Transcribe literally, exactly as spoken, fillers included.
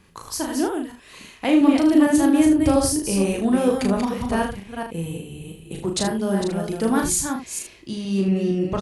cosas, ¿no? Hay un montón de lanzamientos, eh, uno que vamos a estar eh, escuchando en un ratito más. Y por